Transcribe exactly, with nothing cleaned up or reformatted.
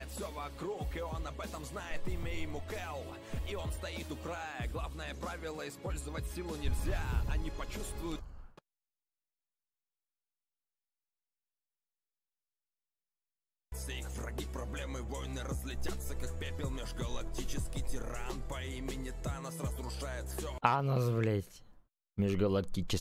Все вокруг, и он об этом знает, имя ему Кэл. И он стоит у края. Главное правило — использовать силу нельзя. Они почувствуют. Их враги, проблемы, войны разлетятся, как пепел. Межгалактический тиран по имени Танос разрушает все. Анос, блять. Межгалактический.